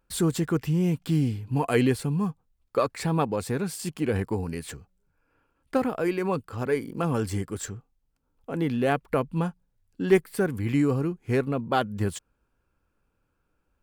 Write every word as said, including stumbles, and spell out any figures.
सोचेको थिएँ कि म अहिलेसम्म कक्षामा बसेर सिकिरहेको हुनेछु, तर अहिले म घरैमा अल्झिएको छु अनि ल्यापटपमा लेक्चर भिडियोहरू हेर्न बाध्य छु।